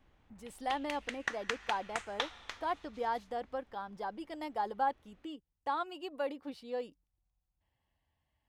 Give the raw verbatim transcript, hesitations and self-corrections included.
जिसलै में अपने क्रैडिट कार्डै पर घट्ट ब्याज दर पर कामयाबी कन्नै गल्ल बात कीती तां मिगी बड़ी खुशी होई।